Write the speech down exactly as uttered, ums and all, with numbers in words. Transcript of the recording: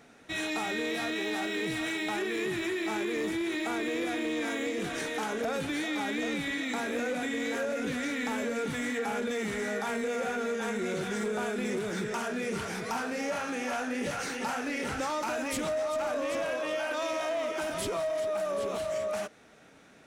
Allez, allez, allez, allez, allez, allez, allez, allez, allez, allez, allez, allez, allez, allez, allez,